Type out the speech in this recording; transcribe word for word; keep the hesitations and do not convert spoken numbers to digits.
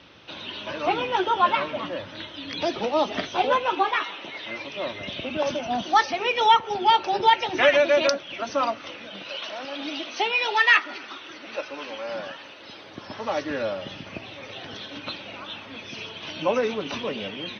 前面正走我那边。还空啊！前面正我那。不要动啊！我身份证我工我工作正常。行行行行，那算了。身份证我拿。你这什么东西？好大劲儿啊！脑袋有问题吧你？